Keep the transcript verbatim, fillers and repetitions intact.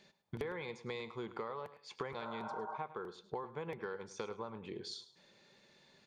Variants may include garlic, spring onions, or peppers, or vinegar instead of lemon juice.